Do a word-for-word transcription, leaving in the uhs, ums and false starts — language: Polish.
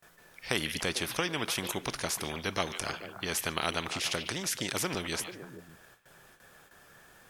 Hej, witajcie w kolejnym odcinku podcastu Debauta. Jestem Adam Kiszczak-Gliński, a ze mną jest...